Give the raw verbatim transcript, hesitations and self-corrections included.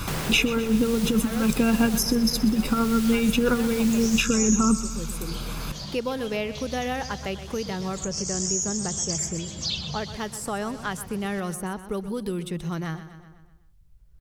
The sanctuary village of Mecca had since become a major Arabian trade hub. কেৱল ৱেৰকুদাৰাৰ আটাইতকৈ ডাঙৰ প্ৰতিদ্বন্দ্বীজন বাকী আছিল, অৰ্থাৎ স্বয়ং আস্তিনাৰ ৰজা প্ৰভু দুৰ্যোধনা।